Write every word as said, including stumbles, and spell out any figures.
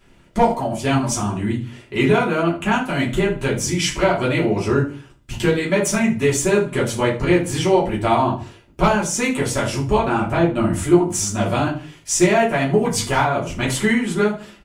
pas confiance en lui. Et là, là quand un kid te dit « je suis prêt à revenir au jeu », puis que les médecins décident que tu vas être prêt dix jours plus tard, pensez que ça joue pas dans la tête d'un flot de dix-neuf ans, c'est être un maudit cave. Je m'excuse, là.